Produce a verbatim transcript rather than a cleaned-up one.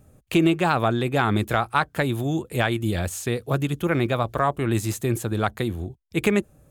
che negava il legame tra acca i vu e AIDS o addirittura negava proprio l'esistenza dell'acca i vu e che metteva